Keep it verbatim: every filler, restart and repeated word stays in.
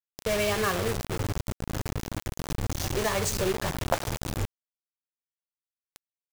தேவையான அளவு இதை அடிச்சுட்டு வந்து